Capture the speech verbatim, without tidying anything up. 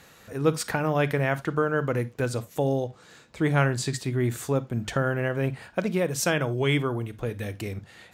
It looks kind of like an Afterburner, but it does a full three hundred sixty degree flip and turn and everything. I think you had to sign a waiver when you played that game.